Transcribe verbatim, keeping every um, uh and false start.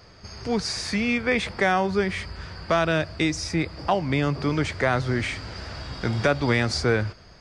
possíveis causas para esse aumento nos casos da doença